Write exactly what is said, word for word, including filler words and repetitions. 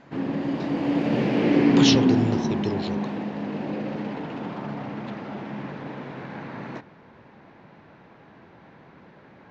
Пошел ты нахуй, дружок.